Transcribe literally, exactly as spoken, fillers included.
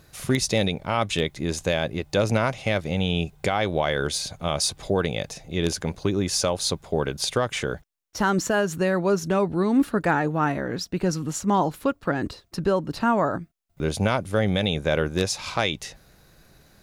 freestanding object is that it does not have any guy wires uh, supporting it. It is a completely self-supported structure. Tom says there was no room for guy wires because of the small footprint to build the tower. There's not very many that are this height